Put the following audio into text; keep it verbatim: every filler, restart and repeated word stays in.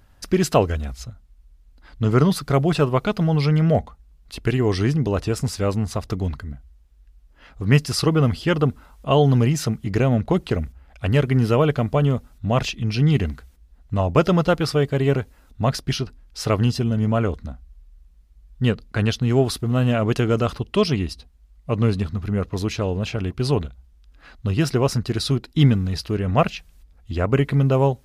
перестал гоняться. Но вернуться к работе адвокатом он уже не мог. Теперь его жизнь была тесно связана с автогонками. Вместе с Робином Хердом, Аланом Рисом и Грэмом Коккером они организовали компанию March Engineering, но об этом этапе своей карьеры Макс пишет сравнительно мимолетно. Нет, конечно, его воспоминания об этих годах тут тоже есть. Одно из них, например, прозвучало в начале эпизода. Но если вас интересует именно история March, я бы рекомендовал